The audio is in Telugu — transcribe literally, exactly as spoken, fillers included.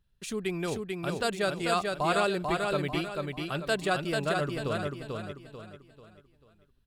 షూటింగ్ను అంతర్జాతీయ పారాలింపిక్ కమిటీ అంతర్జాతీయంగా నడుపుతోంది.